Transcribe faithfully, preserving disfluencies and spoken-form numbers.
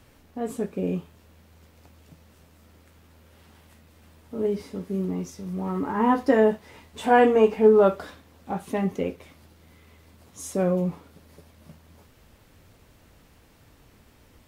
That's okay. At least she'll be nice and warm. I have to try and make her look authentic. So